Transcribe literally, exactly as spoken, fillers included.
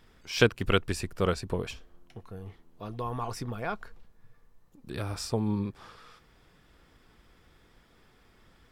Všetky predpisy, ktoré si povieš. OK. A mal si majak? Ja som...